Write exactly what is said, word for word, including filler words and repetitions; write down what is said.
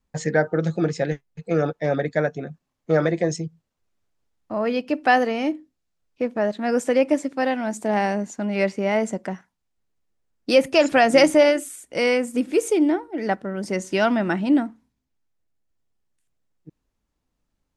hacer acuerdos comerciales en, Am- en América Latina, en América en sí. Oye, qué padre, ¿eh? Qué padre. Me gustaría que así fueran nuestras universidades acá. Y es que el francés Sí. es, es difícil, ¿no? La pronunciación, me imagino.